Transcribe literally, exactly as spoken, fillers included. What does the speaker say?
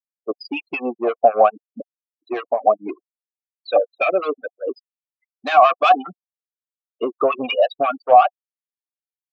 So C two is zero point one, zero point one U. So saw the rows in place. Now our button is going in the S one slot.